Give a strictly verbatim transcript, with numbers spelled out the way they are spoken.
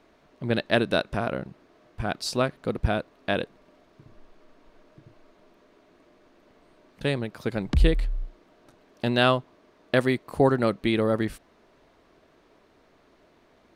I'm going to edit that pattern. Pat select, go to pat, edit. Okay, I'm going to click on kick. And now every quarter note beat or every